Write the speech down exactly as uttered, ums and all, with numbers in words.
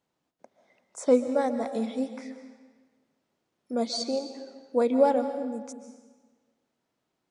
Nsabimana Eric Machine wari waravunitse.